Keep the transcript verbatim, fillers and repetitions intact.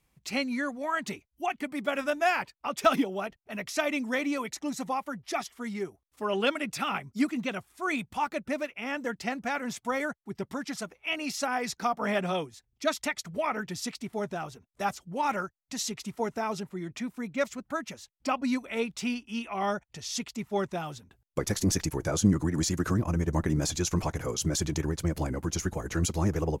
ten-year warranty. What could be better than that? I'll tell you what, an exciting radio-exclusive offer just for you. For a limited time, you can get a free Pocket Pivot and their ten-pattern sprayer with the purchase of any size Copperhead hose. Just text WATER to sixty-four thousand. That's WATER to sixty-four thousand for your two free gifts with purchase. W A T E R to sixty-four thousand. By texting sixty-four thousand, you agree to receive recurring automated marketing messages from Pocket Hose. Message and data rates may apply. No purchase required. Terms apply. Available.